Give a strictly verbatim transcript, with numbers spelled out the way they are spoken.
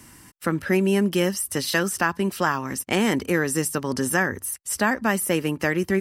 From premium gifts to show-stopping flowers and irresistible desserts, start by saving thirty-three